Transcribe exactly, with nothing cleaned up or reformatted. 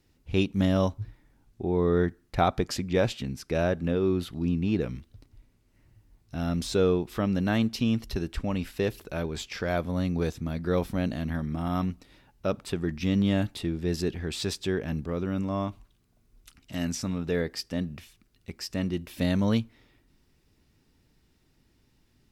hate mail, or topic suggestions. God knows we need them. Um, so from the nineteenth to the twenty-fifth, I was traveling with my girlfriend and her mom up to Virginia to visit her sister and brother-in-law and some of their extended extended family.